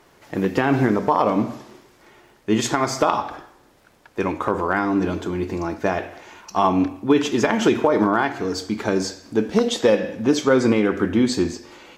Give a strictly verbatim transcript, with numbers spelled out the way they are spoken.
And then down here in the bottom, they just kind of stop. They don't curve around, they don't do anything like that. Um, which is actually quite miraculous because the pitch that this resonator produces